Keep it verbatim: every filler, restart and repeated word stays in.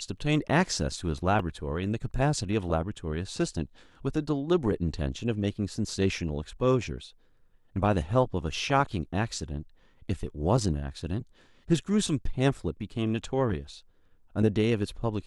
obtained access to his laboratory in the capacity of laboratory assistant with the deliberate intention of making sensational exposures. And by the help of a shocking accident, if it was an accident, his gruesome pamphlet became notorious. On the day of its publication,